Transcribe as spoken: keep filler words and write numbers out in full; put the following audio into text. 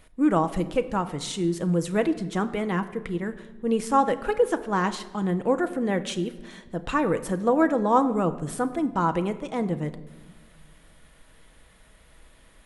Rudolph had kicked off his shoes and was ready to jump in after Peter when he saw that, quick as a flash, on an order from their chief, the pirates had lowered a long rope with something bobbing at the end of it.